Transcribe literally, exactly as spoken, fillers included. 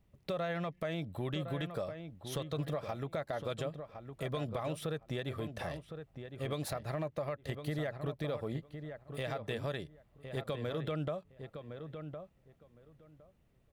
ଉତ୍ତରାୟଣ ପାଇଁ ଗୁଡ଼ି ଗୁଡ଼ିକ ସ୍ୱତନ୍ତ୍ର ହାଲୁକା କାଗଜ ଏବଂ ବାଉଁଶରେ ତିଆରି ହୋଇଥାଏ ଏବଂ ସାଧାରଣତଃ ଠିକିରି ଆକୃତିର ହୋଇ ଏହା ଦେହରେ ଏକ ମେରୁଦଣ୍ଡ ଏକ ମେରୁଦଣ୍ଡ ଏକ ମେରୁଦଣ୍ଡ